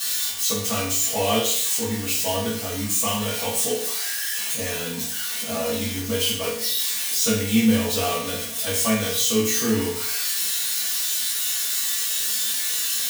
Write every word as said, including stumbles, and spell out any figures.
sometimes pause before he responded, how you found that helpful. And uh, you, you mentioned about sending emails out, and that, I find that so true.